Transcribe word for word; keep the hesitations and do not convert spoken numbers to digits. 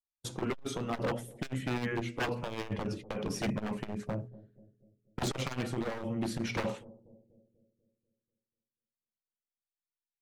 muskulös und hat auch viel, viel Sportkarriere hinter sich gehabt, das sieht man auf jeden Fall. Ist wahrscheinlich sogar auch ein bisschen Stoff.